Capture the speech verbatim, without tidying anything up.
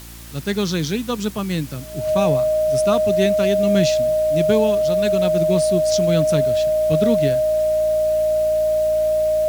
Dlatego, że jeżeli dobrze pamiętam, uchwała została podjęta jednomyślnie. Nie było żadnego nawet głosu wstrzymującego się. Po drugie,